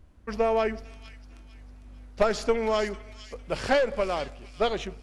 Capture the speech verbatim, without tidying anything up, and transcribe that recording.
دا وایو تاسو ته وایو د خیر په لار کې دغه